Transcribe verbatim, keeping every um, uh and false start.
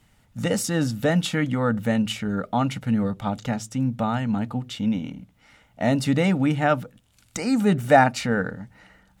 This is Venture Your Adventure Entrepreneur Podcasting by Michael Cheney. And today we have David Vatcher.